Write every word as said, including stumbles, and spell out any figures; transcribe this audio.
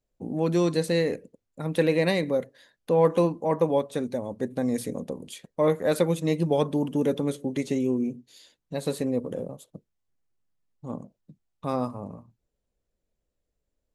वो जो जैसे हम चले गए ना एक बार, तो ऑटो ऑटो बहुत चलते हैं वहाँ पे, इतना नहीं सीन होता कुछ। और ऐसा कुछ नहीं है कि बहुत दूर दूर है तुम्हें स्कूटी चाहिए होगी, ऐसा सीन नहीं पड़ेगा उसका। हाँ हाँ हाँ।